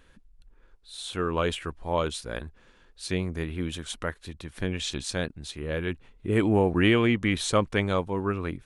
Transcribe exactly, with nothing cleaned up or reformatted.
Sir Leicester paused then. Seeing that he was expected to finish his sentence, he added, "It will really be something of a relief